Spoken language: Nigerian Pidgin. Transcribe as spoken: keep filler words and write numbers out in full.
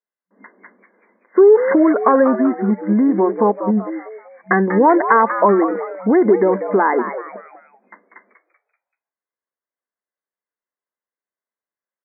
Two full oranges with leaf on top each, and one half orange wey dey don slice.